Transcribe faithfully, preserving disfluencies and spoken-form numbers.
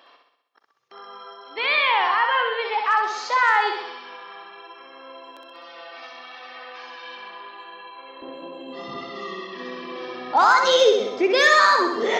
There, I'm already outside. Audie, take it off!